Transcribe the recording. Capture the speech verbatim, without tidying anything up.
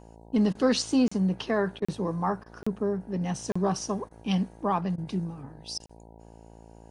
In the first season, the characters were Mark Cooper, Vanessa Russell, and Robin Dumars.